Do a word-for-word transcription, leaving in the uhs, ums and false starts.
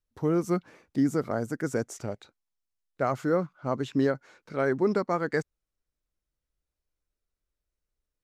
Impulse diese Reise gesetzt hat. Dafür habe ich mir drei wunderbare Gäste